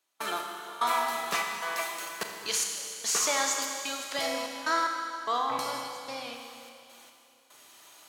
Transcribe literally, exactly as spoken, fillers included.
You says that you've been on board.